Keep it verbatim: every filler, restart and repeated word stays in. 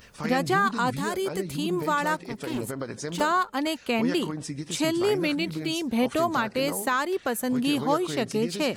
રજા આધારિત થીમવાળા કૂકીઝ, ચા અને કેન્ડી છેલ્લી મિનિટની ભેટો માટે સારી પસંદગી હોઈ શકે છે.